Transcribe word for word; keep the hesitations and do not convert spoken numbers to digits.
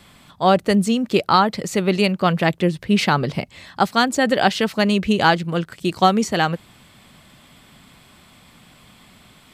और तंजीम के आठ सिविलियन कॉन्ट्रैक्टर्स भी शामिल हैं। अफगान सदर अशरफ गनी भी आज मुल्क की कौमी सलामती